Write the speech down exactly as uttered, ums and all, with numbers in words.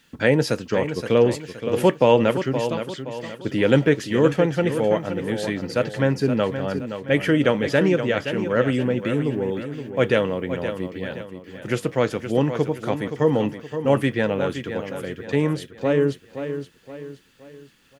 campaign is set to draw to a close, but the football never truly stops. With the Olympics, Euro twenty twenty-four and the new season set to commence in no time, make sure you don't miss any of the action wherever you may be in the world by downloading NordVPN. For just the price of one cup of coffee per month, NordVPN allows you to watch your favourite teams, players, players, players, players.